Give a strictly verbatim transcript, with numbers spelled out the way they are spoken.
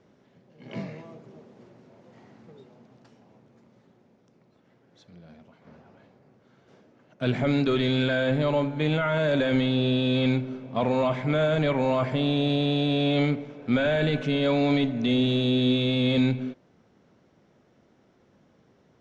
بسم الله الرحمن الرحيم. الحمد لله رب العالمين الرحمن الرحيم مالك يوم الدين.